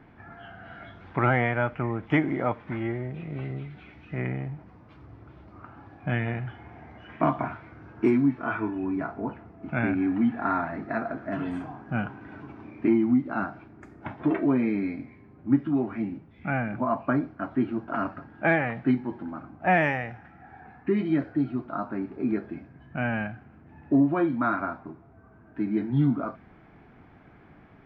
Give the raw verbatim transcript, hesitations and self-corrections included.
Proherato T V of ye Papa, a with a who ya what? A with I, a with a to a mitu of him. What a pay a take you out. Table to man. Eh, Tedia take you out a eighty. Away Marato, Tedia knew up.